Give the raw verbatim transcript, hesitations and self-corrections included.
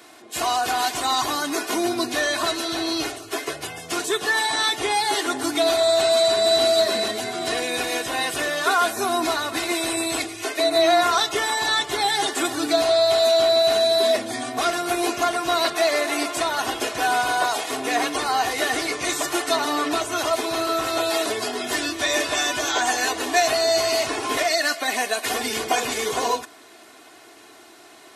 सारा जहान घूम के हम तुझ पे आके रुक गए, तेरे जैसे आसमां भी तेरे आगे आगे झुक गए। पलू पलमा तेरी चाहत का कहता है यही इश्क का मजहब, दिल पे लगा है अब मेरे तेरा पहरा खड़ी पड़ी हो।